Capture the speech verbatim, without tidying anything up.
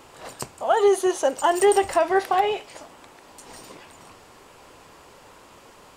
What is this, an under the cover fight?